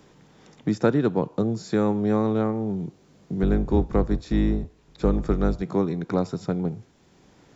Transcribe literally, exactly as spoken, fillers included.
We studied about Ng Ser Miang Milenko Prvacki, John Fearns Nicoll in the class assignment.